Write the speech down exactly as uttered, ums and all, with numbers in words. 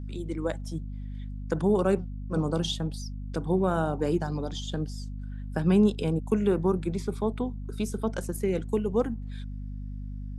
إيه دلوقتي؟ طب هو قريب من مدار الشمس، طب هو بعيد عن مدار الشمس. فاهماني؟ يعني كل برج ليه صفاته، في صفات أساسية لكل برج